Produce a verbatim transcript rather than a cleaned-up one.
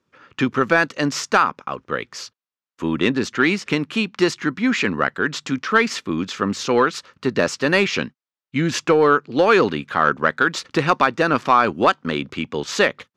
To prevent and stop outbreaks, food industries can keep distribution records to trace foods from source to destination. Use store loyalty card records to help identify what made people sick.